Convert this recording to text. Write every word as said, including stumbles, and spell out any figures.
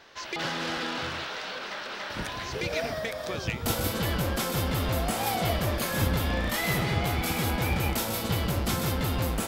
Speaking of big pussy.